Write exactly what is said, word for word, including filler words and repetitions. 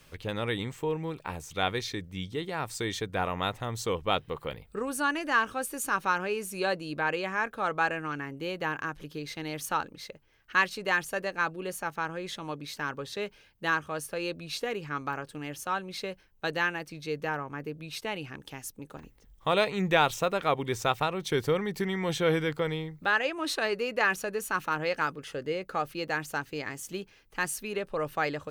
و کنار این فرمول از روش دیگه افزایش درآمد هم صحبت بکنیم. روزانه درخواست سفرهای زیادی برای هر کاربر راننده در اپلیکیشن ارسال میشه. هرچی درصد قبول سفرهای شما بیشتر باشه، درخواستهای بیشتری هم براتون ارسال میشه و در نتیجه درآمد بیشتری هم کسب میکنید. حالا این درصد قبول سفر رو چطور میتونیم مشاهده کنیم؟ برای مشاهده درصد سفرهای قبول شده، کافیه در صفحه اصلی تصویر پروفایل خود